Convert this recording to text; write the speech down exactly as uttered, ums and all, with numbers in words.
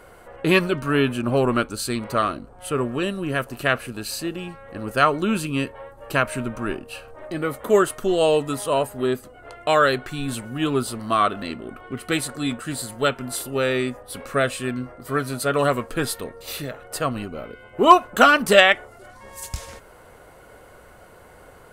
and the bridge and hold them at the same time. So to win, we have to capture the city, and without losing it, capture the bridge. And of course, pull all of this off with R I P's realism mod enabled, which basically increases weapon sway, suppression. For instance, I don't have a pistol. Yeah, tell me about it. Whoop, contact!